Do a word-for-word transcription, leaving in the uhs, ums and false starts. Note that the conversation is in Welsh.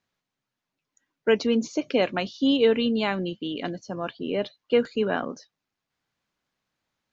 Rydw i'n sicr mai hi yw'r un iawn i fi yn y tymor hir, gewch chi weld.